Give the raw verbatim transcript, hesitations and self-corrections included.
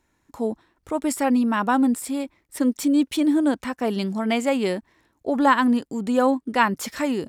खौ प्रफेसारनि माबा मोनसे सोंथिनि फिन होनो थाखाय लिंहरनाय जायो, अब्ला आंनि उदैयाव गान्थि खायो।